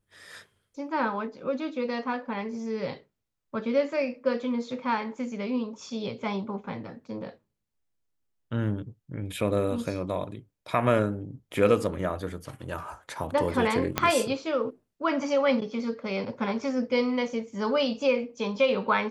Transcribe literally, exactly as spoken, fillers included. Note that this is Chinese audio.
真的，我我就觉得他可能就是，我觉得这个真的是看自己的运气也占一部分的，真的。嗯，你说的很有运气。道理。他们觉得怎么样就是怎么样，差不那可多就这个能他也意思。就是问这些问题，就是可以可能就是跟那些职位介简介有关